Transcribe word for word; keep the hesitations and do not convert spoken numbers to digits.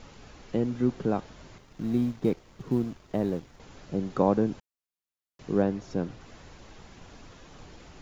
Andrew Clarke, Lee Geck Hoon Ellen, and Gordon Ramsay.